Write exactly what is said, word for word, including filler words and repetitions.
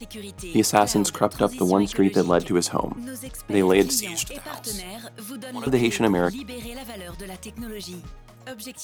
The assassins crept up the one street that led to his home. They laid siege to the house. One of the Haitian Americans